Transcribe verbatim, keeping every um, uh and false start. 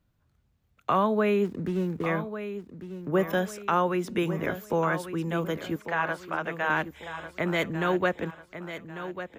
always being there always being with there, us, always being there us, for us. We know that you've got us, Father God, and that no weapon and that no weapon